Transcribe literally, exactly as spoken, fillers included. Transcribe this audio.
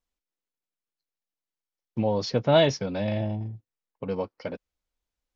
もう仕方ないですよね。こればっかり。